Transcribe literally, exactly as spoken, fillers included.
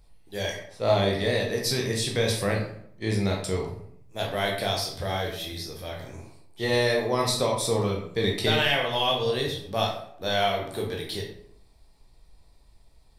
Yeah. So, yeah, it's a, it's your best friend using that tool. That Rodecaster Pro, she's the fucking... Yeah, one-stop sort of bit of kit. Don't know how reliable it is, but they are a good bit of kit.